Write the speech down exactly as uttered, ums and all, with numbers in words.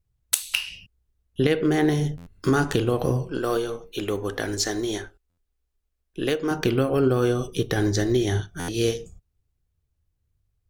Leb mene ma kilwoko loyo i lobo Tanzania? Leb ma kilwoko loyo i Tanzania aye.